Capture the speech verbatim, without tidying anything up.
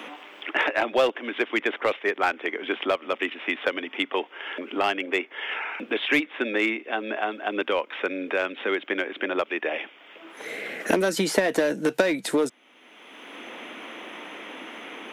and welcome as if we just crossed the Atlantic. It was just lo- lovely to see so many people lining the the streets and the and and, and the docks, and um, so it's been a, it's been a lovely day. And as you said, uh, the boat was